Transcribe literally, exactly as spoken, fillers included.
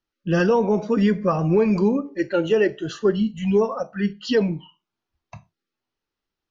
La langue employée par Mwengo est un dialecte swahili du Nord appelé kiamu.